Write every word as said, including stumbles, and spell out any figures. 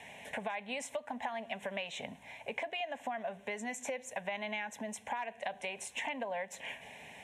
Provide useful, compelling information. It could be in the form of business tips, event announcements, product updates, trend alerts,